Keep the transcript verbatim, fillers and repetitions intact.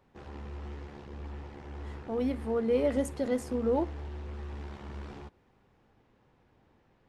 Oui, voler, respirer sous l'eau.